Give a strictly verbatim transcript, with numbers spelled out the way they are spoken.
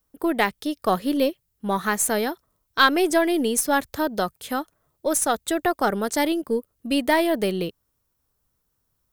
କୁ ଡାକି କହିଲେ, ମହାଶୟ, ଆମେ ଜଣେ ନିଃସ୍ୱାର୍ଥ ଦକ୍ଷ ଓ ସଚ୍ଚୋଟ କର୍ମଚାରୀଙ୍କୁ ବିଦାୟ ଦେଲେ ।